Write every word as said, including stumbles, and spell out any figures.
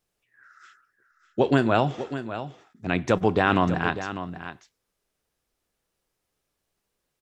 What went well? What went well? And I doubled down on that. Down on that.